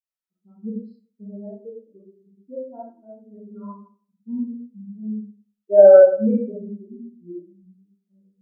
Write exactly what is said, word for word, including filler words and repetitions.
noch nicht gerettet oder geführt hat, weiß ich nicht genau. Und äh, nicht, dass ich